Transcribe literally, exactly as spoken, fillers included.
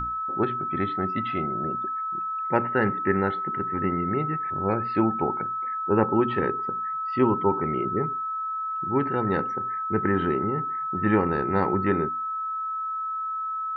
ось поперечного сечения меди. Подставим теперь наше сопротивление меди в силу тока. Тогда получается, сила тока меди будет равняться напряжение, деленное на удельное